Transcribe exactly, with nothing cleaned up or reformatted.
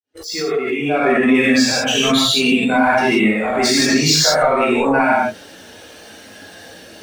si ho tie vyjadrenie sa čnosti nádeje, aby sme získavali o nádej.